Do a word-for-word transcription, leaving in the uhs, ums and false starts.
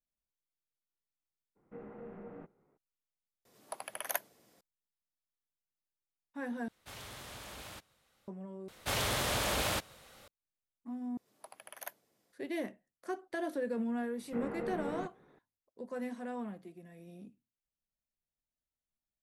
はいはい。もらう。ああ。それで、勝ったらそれがもらえるし、負けたらお金払わないといけない。